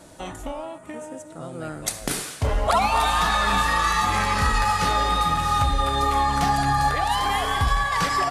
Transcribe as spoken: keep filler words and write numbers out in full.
This is probably... Oh